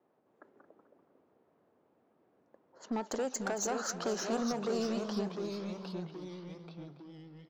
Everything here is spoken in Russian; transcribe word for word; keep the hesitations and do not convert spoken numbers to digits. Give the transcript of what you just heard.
смотреть казахские фильмы боевики